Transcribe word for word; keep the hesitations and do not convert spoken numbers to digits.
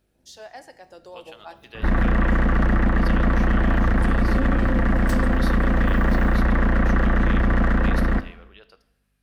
És ezeket a dolgokat...